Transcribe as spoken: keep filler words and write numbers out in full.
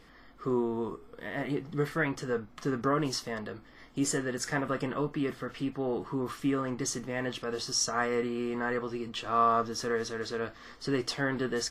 who, uh, referring to the to the Bronies fandom, he said that it's kind of like an opiate for people who are feeling disadvantaged by their society, not able to get jobs, et cetera, et cetera, et cetera. So they turn to this